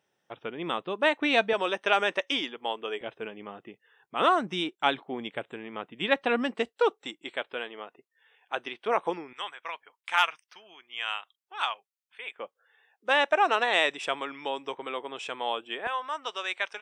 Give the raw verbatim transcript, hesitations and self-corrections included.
cartone animato. Beh, qui abbiamo letteralmente il mondo dei cartoni animati, ma non di alcuni cartoni animati, di letteralmente tutti i cartoni animati, addirittura con un nome proprio, Cartoonia. Wow, figo. Beh, però non è, diciamo, il mondo come lo conosciamo oggi, è un mondo dove i cartoni